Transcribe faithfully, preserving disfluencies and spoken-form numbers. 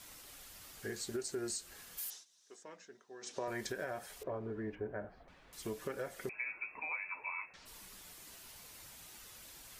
Okay, so this is the function corresponding to f on the region F. So we'll put f